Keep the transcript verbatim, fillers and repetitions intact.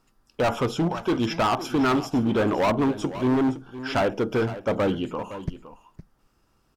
Er versuchte, die Staatsfinanzen wieder in Ordnung zu bringen, scheiterte dabei jedoch.